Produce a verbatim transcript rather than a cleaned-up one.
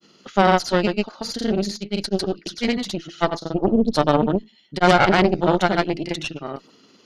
Fahrzeuge gekostet, und es liegt so extrem tief Fahrzeugen umzubauen, da einige Bauteile identisch waren.